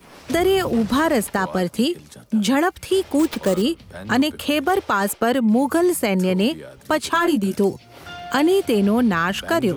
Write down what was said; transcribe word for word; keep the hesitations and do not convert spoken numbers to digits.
દરે ઊભા રસ્તા પરથી ઝડપથી કૂચ કરી અને ખૈબર પાસ પર મુઘલ સૈન્યને પછાડી દીધું અને તેનો નાશ કર્યો.